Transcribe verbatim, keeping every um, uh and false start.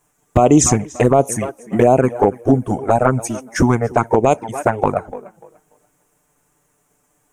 Parisen ebatzi beharreko puntu garrantzitsuenetako bat izango da.